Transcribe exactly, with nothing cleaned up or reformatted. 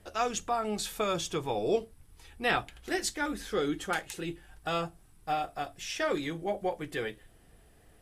those bungs first of all. Now let's go through to actually uh, uh, uh, show you what, what we're doing.